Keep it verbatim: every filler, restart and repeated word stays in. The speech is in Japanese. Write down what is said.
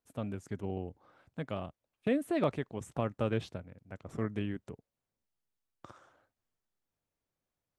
てたんですけど、なんか、先生が結構スパルタでしたね。なんか、それで言うと。